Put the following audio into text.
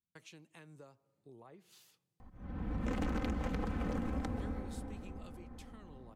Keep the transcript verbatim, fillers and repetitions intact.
and the life. Here he is speaking of eternal life.